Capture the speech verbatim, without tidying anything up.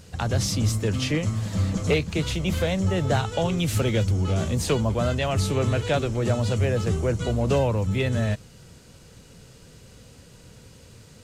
ad assisterci e che ci difende da ogni fregatura. Insomma, quando andiamo al supermercato e vogliamo sapere se quel pomodoro viene